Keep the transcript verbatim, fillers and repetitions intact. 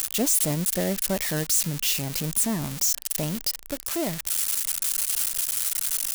Just then Fairyfoot heard some enchanting sounds, faint but clear.